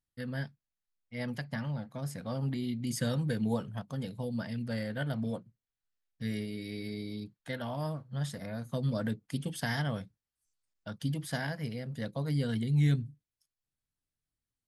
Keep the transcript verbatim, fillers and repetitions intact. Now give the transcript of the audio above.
Em á, em chắc chắn là có sẽ có đi đi sớm về muộn, hoặc có những hôm mà em về rất là muộn, thì cái đó nó sẽ không ở được ký túc xá rồi. Ở ký túc xá thì em sẽ có cái giờ giới nghiêm,